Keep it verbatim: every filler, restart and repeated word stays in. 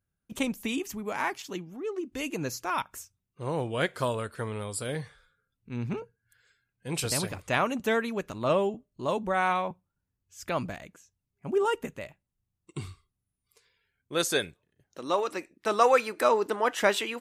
became thieves, we were actually really big in the stocks. Oh, white-collar criminals, eh? Mm-hmm. Interesting. Then we got down and dirty with the low, low-brow scumbags. And we liked it there. Listen. The lower the, the lower you go, the more treasure you